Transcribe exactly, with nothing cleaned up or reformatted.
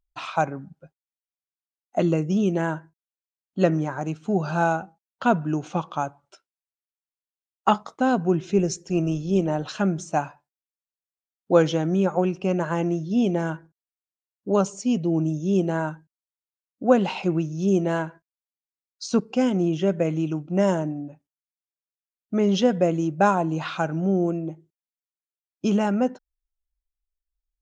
الحرب الذين لم يعرفوها قبل فقط. أقطاب الفلسطينيين الخمسة وجميع الكنعانيين والصيدونيين والحويين سكان جبل لبنان من جبل بعل حرمون إلى مدخل